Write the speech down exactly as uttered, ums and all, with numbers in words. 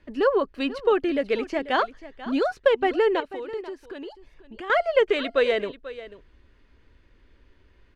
ఓ quiz పోటీలో గెలిచాక news పేపర్లో నా ఫోటో చూసుకుని గాలిలో తేలిపోయాను.